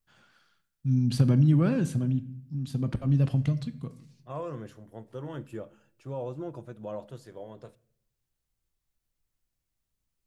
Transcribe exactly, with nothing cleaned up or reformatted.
Hum, Ça m'a mis, ouais, ça m'a mis, ça m'a permis d'apprendre plein de trucs, quoi. Ah ouais, non, mais je comprends totalement. Et puis, euh, tu vois, heureusement qu'en fait, bon, alors toi, c'est vraiment un taf